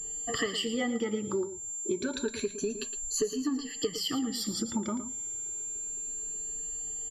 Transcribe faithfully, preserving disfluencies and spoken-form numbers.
D'après Julian Gallego et d'autres critiques, ces identifications ne sont cependant